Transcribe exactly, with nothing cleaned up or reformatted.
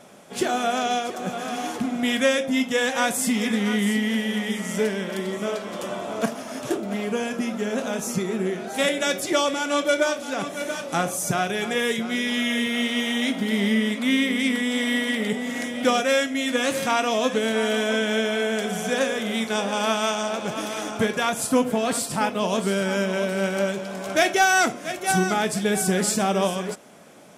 کرد میره دیگه اسیری زینب میره دیگه اسیری غیرتی ها منو ببخشم از سر نی میبینی داره میره خرابه زینب به دست و پاش تنابه بگم تو مجلس شراب